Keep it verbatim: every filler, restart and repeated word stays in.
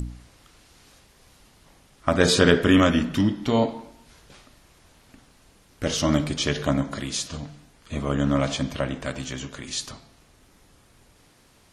ad essere prima di tutto persone che cercano Cristo e vogliono la centralità di Gesù Cristo.